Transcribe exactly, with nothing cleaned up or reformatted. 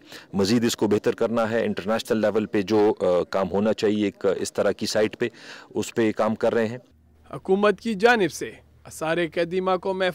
मज़ीद इसको बेहतर करना है। इंटरनेशनल लेवल पे जो आ, काम होना चाहिए एक इस तरह की साइट पे, उस पे काम कर रहे हैं। हुकूमत की जानिब से आसार कदीमा को